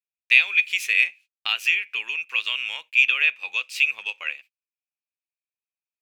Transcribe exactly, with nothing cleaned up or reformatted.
তেওঁ লিখিছে, আজিৰ তৰুণ প্ৰজন্ম কিদৰে ভগত সিং হ'ব পাৰে।